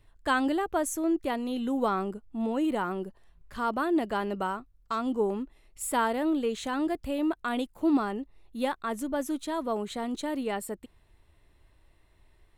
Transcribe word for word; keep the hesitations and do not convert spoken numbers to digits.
कांगलापासून त्यांनी लुवांग, मोईरांग, खाबा नगानबा, आंगोम, सारंग लेशांगथेम आणि खुमान या आजूबाजूच्या वंशांच्या रियासती